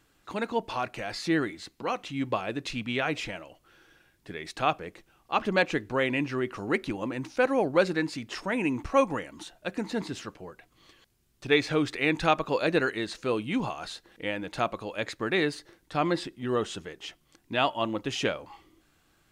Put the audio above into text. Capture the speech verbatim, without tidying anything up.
Clinical podcast series brought to you by the T B I channel. Today's topic, optometric brain injury curriculum and federal residency training programs, a consensus report. Today's host and topical editor is Phil Uhas, and the topical expert is Thomas Urosevich. Now on with the show.